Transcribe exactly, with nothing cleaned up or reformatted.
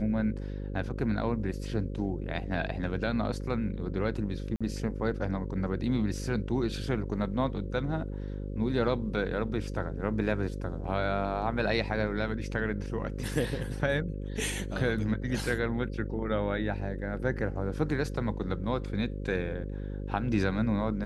عموما انا فاكر من اول بلاي ستيشن اتنين، يعني احنا احنا بدأنا اصلا، ودلوقتي البلاي- في بلاي ستيشن خمسة، احنا كنا بادئين من بلاي ستيشن اتنين، الشاشة اللي كنا بنقعد قدامها نقول يا رب يا رب يشتغل، يا رب اللعبة تشتغل، ه- هعمل اي حاجة لو اللعبة دي اشتغلت دلوقتي. فاهم؟ اه كان لما تيجي تشغل ماتش كورة او اي حاجة، انا فاكر الحوار ده. فاكر يا اسطى لما كنا بنقعد في نت آه، حمدي زمان ونقعد